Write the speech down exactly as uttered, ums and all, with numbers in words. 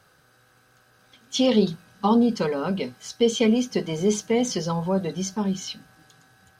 Thierry, ornithologue, spécialiste des espèces en voie de disparition.